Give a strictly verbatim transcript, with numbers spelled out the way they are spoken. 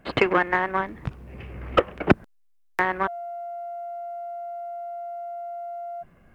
two one nine one. nine one.